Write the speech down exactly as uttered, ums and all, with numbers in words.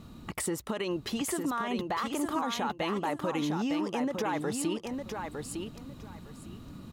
X is putting peace of mind back in car shopping by putting you in the driver's seat.